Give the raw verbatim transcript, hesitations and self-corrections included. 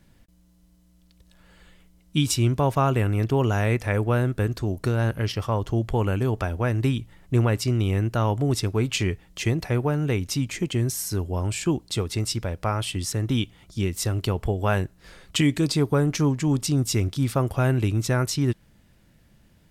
疫情爆发两年多来，台湾本土个案二十号突破了六百万例。另外，今年到目前为止，全台湾累计确诊死亡数九千七百八十三例，也将要破万。至于各界关注入境检疫放宽零加七的